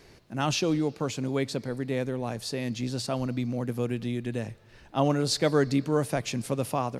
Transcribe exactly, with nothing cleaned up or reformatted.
And I'll show you a person who wakes up every day of their life saying, Jesus, I want to be more devoted to you today. I want to discover a deeper affection for the Father.